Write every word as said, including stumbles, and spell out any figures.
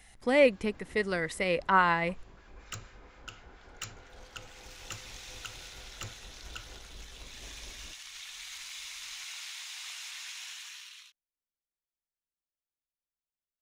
Plague take the fiddler, say I.